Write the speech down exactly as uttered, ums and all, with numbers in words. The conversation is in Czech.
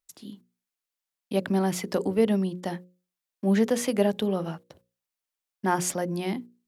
Jakmile si to uvědomíte, můžete si gratulovat. Následně